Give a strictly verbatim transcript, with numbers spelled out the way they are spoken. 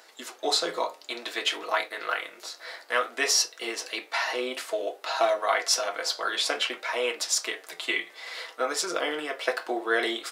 You've also got individual lightning lanes. Now this is a paid for per ride service where you're essentially paying to skip the queue. Now this is only applicable really